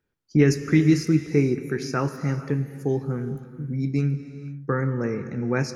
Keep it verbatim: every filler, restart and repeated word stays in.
He has previously played for Southampton, Fulham, Reading, Burnley and West